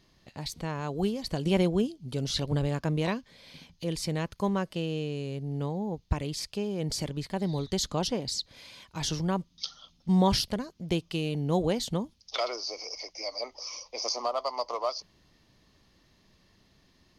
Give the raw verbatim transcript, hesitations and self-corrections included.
hasta avui, hasta el dia d'avui, jo no sé si alguna vegada canviarà, el Senat com a que no pareix que ens servisca de moltes coses. Això és una mostra de que no ho és, no? Clar, efectivament. Esta setmana vam aprovar